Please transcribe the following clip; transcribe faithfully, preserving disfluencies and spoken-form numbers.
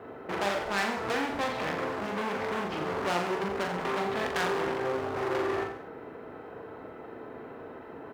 By applying current pressure using a squeegee while moving from the center outward.